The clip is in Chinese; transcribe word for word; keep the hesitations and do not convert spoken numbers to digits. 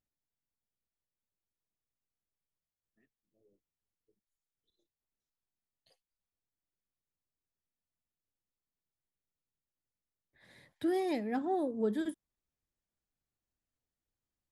对，然后我就